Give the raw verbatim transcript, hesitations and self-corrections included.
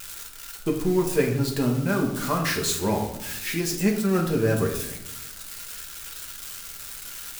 The poor thing has done no conscious wrong. She is ignorant of everything.